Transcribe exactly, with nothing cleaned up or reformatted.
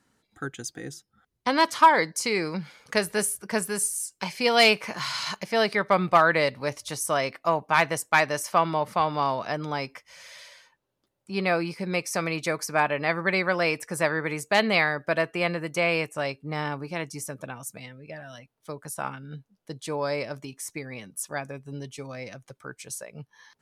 purchase space. And that's hard too, because this, because this, I feel like, I feel like you're bombarded with just like, oh, buy this, buy this, FOMO, FOMO, and like, you know, you can make so many jokes about it, and everybody relates because everybody's been there. But at the end of the day, it's like, no, nah, we got to do something else, man. We got to like focus on the joy of the experience rather than the joy of the purchasing.